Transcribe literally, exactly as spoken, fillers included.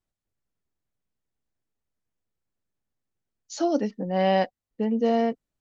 そうですね。全然